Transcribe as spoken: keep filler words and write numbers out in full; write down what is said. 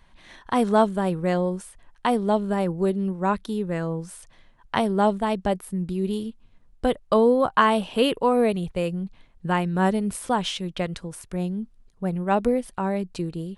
I love thy rills, I love thy wooden rocky rills. I love thy budsome beauty, but oh, I hate o'er anything thy mud and slush, O gentle spring, when rubbers are a duty.